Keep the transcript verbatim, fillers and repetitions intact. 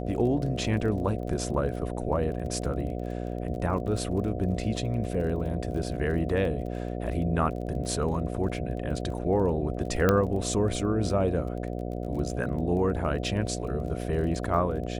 The old enchanter liked this life of quiet and study, and doubtless would have been teaching in Fairyland to this very day, had he not been so unfortunate as to quarrel with the terrible sorcerer Zidoc, who was then Lord High Chancellor of the Fairies' College.